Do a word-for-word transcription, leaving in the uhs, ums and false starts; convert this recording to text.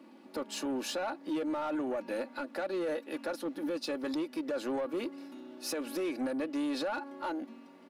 tot susa je maluade ankari e kartu invece veliki da zuavi seus digne ne disa an